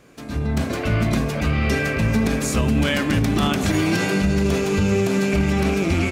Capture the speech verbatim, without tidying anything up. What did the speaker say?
Somewhere in my dreams.